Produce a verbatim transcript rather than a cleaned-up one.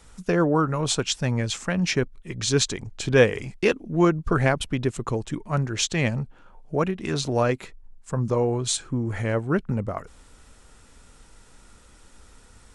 there were no such thing as friendship existing today, it would perhaps be difficult to understand what it is like from those who have written about it.